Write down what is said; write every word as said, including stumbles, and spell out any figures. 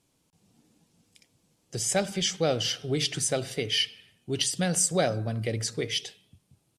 The selfish Welsh wish to sell fish, which smells well when getting squished.